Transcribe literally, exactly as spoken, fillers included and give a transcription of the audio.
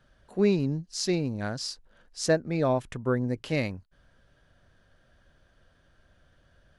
Queen, seeing us, sent me off to bring the king.